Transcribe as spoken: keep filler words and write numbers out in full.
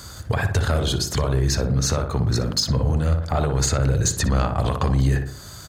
وحتى خارج أستراليا. يسعد مساكم إذا عم تسمعونا على وسائل الاستماع الرقمية.